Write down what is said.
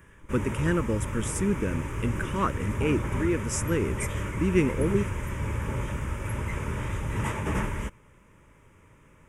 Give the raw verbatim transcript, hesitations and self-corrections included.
But the cannibals pursued them and caught and ate three of the slaves, leaving only